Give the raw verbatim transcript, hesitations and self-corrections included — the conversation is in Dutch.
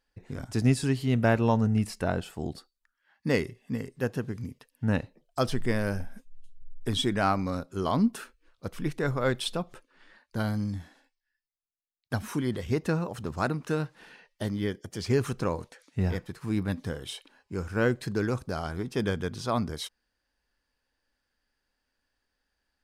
Ja. Het is niet zo dat je je in beide landen niet thuis voelt. Nee, nee, dat heb ik niet. Nee. Als ik uh, in Suriname land, het vliegtuig uitstap, dan, dan voel je de hitte of de warmte en je, het is heel vertrouwd. Ja. Je hebt het gevoel, je bent thuis. Je ruikt de lucht daar, weet je, dat, dat is anders.